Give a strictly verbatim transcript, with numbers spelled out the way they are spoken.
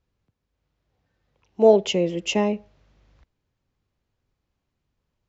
молча изучай